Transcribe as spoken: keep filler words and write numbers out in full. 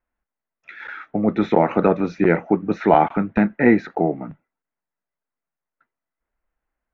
We moeten zorgen dat we zeer goed beslagen ten ijs komen.